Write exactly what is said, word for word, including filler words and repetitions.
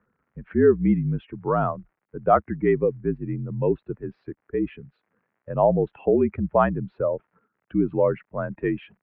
In fear of meeting Mister Brown, the doctor gave up visiting the most of his sick patients and almost wholly confined himself to his large plantation.